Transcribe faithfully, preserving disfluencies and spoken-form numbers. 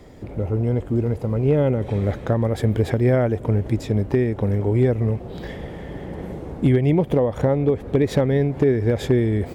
Las reuniones que hubieron esta mañana con las cámaras empresariales, con el P I T C N T, con el gobierno, y venimos trabajando expresamente desde hace